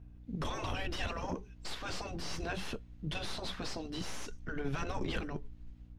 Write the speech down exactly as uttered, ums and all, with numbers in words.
Grande rue d'Irlot, soixante-dix-neuf, deux cent soixante-dix Le Vanneau-Irlot